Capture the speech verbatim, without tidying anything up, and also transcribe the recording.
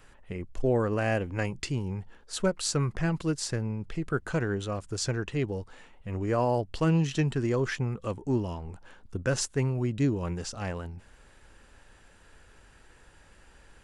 A poor lad of nineteen swept some pamphlets and paper cutters off the center table, and we all plunged into the ocean of oolong, the best thing we do on this island.